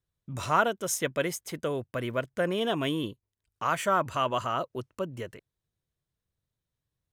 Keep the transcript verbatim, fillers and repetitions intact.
भारतस्य परिस्थितौ परिवर्तनेन मयि आशाभावः उत्पद्यते।